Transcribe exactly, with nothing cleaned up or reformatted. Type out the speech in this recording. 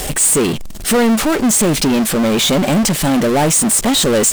C. For important safety information and to find a licensed specialist,